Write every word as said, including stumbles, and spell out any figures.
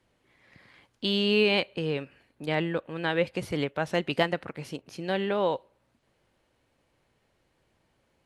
Y eh, ya lo- una vez que se le pasa el picante, porque si, si no lo